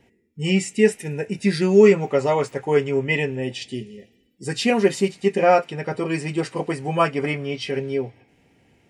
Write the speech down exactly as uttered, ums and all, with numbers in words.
Неестественно и тяжело ему казалось такое неумеренное чтение. Зачем же все эти тетрадки, на которые изведешь пропасть бумаги, времени и чернил?